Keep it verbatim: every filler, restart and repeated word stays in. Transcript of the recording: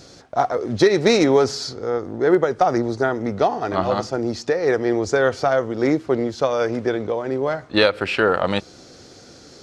Uh, J V was, uh, everybody thought he was going to be gone, and uh-huh. all of a sudden he stayed. I mean, was there a sigh of relief when you saw that he didn't go anywhere? Yeah, for sure. I mean,